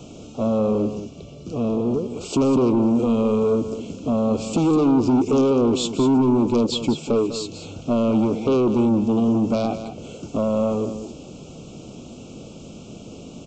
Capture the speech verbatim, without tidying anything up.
uh, uh, floating, uh, uh, feeling the air streaming against your face, uh, your hair being blown back. Uh,